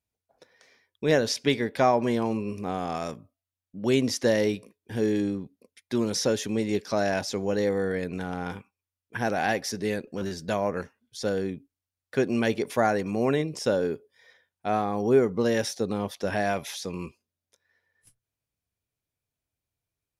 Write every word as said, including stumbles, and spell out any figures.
we had a speaker call me on uh, Wednesday who doing a social media class or whatever, and uh, had an accident with his daughter, so couldn't make it Friday morning. So uh, we were blessed enough to have some